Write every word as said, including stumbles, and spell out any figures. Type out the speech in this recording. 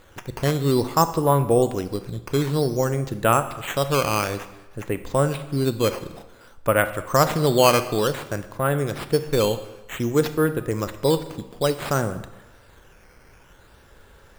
The kangaroo hopped along boldly, with an occasional warning to Dot to shut her eyes as they plunged through the bushes, but after crossing a watercourse and climbing a stiff hill, she whispered that they must both keep quite silent,